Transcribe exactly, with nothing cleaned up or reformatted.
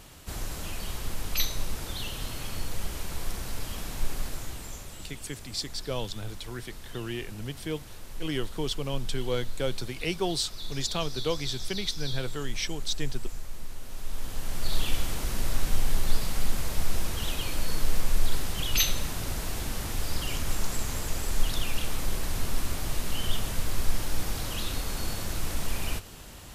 Kicked fifty-six goals and had a terrific career in the midfield. Ilya, of course, went on to uh, go to the Eagles when his time at the Doggies had finished, and then had a very short stint at the...